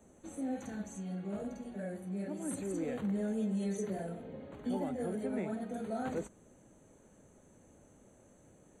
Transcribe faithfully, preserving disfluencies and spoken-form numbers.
Ceratopsian roamed the Earth nearly on, sixty-eight million years ago. Come Even on, though come they to were me. One of the largest